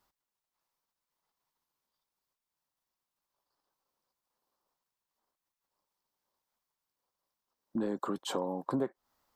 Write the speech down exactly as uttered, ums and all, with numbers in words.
네, 그렇죠. 근데